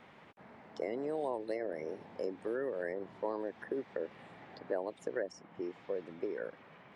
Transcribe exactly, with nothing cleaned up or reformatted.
Daniel O'Leary, a brewer and former cooper, developed the recipe for the beer.